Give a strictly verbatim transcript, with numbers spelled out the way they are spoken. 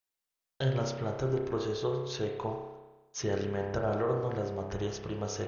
En las plantas de proceso seco se alimentan al horno las materias primas secas.